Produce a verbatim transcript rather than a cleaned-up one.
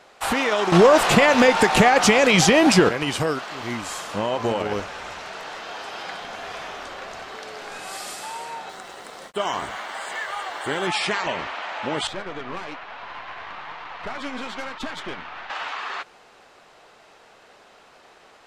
Field, Worth can't make the catch, and he's injured. And he's hurt. He's oh boy. Oh boy. Dawn. Fairly shallow. More center than right. Cousins is going to test him.